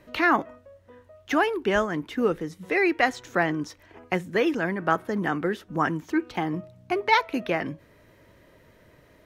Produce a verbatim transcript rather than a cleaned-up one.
Count. Join Bill and two of his very best friends as they learn about the numbers one through ten and back again.